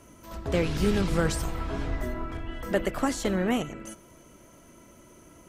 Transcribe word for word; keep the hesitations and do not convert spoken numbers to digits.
They're universal. But the question remains,